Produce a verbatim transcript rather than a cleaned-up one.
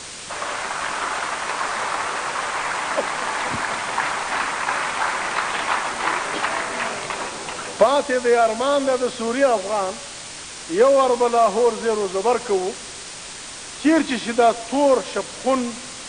پاتې د ارمان دی د سوریه افغان یو ور به لاهور زیر و زبر کوو چیر چې شي دا تور شپخون